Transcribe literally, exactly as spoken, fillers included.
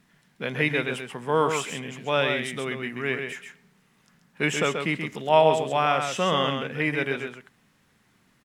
than he that is perverse in his ways, though he be rich. Whoso keepeth the law is a wise son, but he that is